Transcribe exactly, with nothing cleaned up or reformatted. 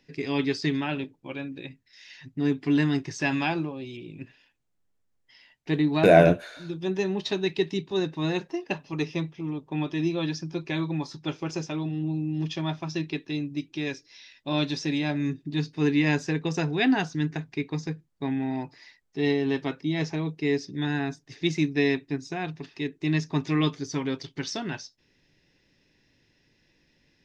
Que oh, yo soy malo y por ende no hay problema en que sea malo y pero igual Claro. de- depende mucho de qué tipo de poder tengas. Por ejemplo, como te digo, yo siento que algo como super fuerza es algo mu- mucho más fácil que te indiques, oh, yo sería, mm, yo podría hacer cosas buenas, mientras que cosas como telepatía es algo que es más difícil de pensar porque tienes control otro- sobre otras personas.